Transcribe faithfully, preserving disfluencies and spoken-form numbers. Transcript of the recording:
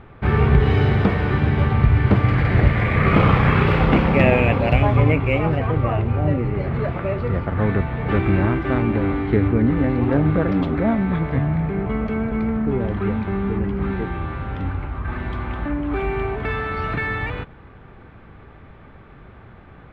Orang kayaknya itu gampang gitu ya. Ya karena udah udah biasa, udah jagonya yang gambar emang gampang kan. Itu aja dengan cukup.